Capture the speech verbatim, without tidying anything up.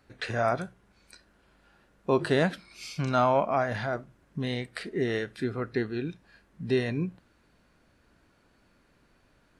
here. Okay, now I have make a pivot table. Then